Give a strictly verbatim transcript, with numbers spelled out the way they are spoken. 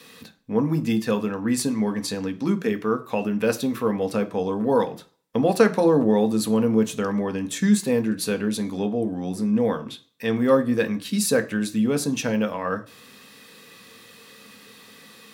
one we detailed in a recent Morgan Stanley Blue paper called Investing for a Multipolar World. A multipolar world is one in which there are more than two standard setters and global rules and norms, and we argue that in key sectors, the U S and China are